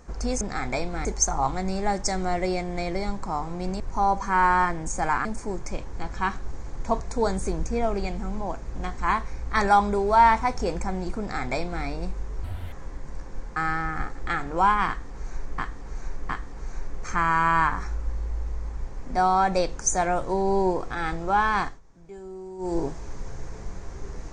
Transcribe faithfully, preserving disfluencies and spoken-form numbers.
ที่คุณอ่านได้มาสิบสองอันนี้เราจะมาเรียนในเรื่องของมินิพอพานสระฟูลเทคนะคะทบทวนสิ่งที่เราเรียนทั้งหมดนะคะอ่ะลองดูว่าถ้าเขียนคำนี้คุณอ่านได้ไหมอ่าอ่านว่าอะอะพาดอเด็กสระอูอ่านว่าดู